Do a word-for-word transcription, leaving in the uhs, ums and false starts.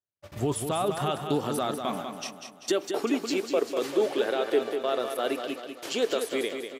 वो साल था दो हज़ार पाँच, जब खुली जीप पर बंदूक लहराते मुख्तार अंसारी की ये तस्वीरें